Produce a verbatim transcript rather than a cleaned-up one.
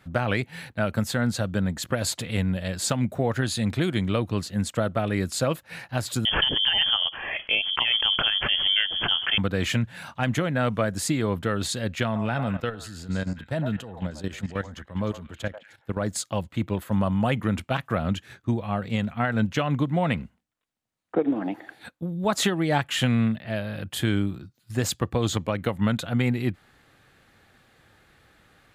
Stradbally. Now, concerns have been expressed in uh, some quarters, including locals in Stradbally itself, as to the accommodation. I'm joined now by the C E O of D U R S, uh, John Lannon. D U R S is an independent organisation working to promote and protect the rights of people from a migrant background who are in Ireland. John, good morning. Good morning. What's your reaction uh, to this proposal by government? I mean, it